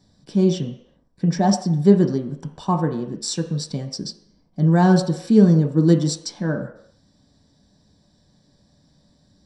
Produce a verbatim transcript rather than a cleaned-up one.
Occasion contrasted vividly with the poverty of its circumstances and roused a feeling of religious terror.